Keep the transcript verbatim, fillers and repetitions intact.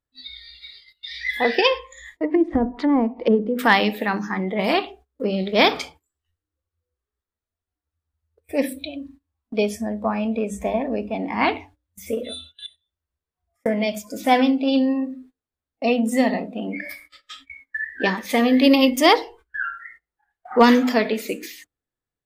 Okay, if we subtract eighty-five from one hundred, we will get fifteen. Decimal point is there, we can add zero. So next, seventeen eighty, I think. Yeah, seventeen eighty, one hundred thirty-six.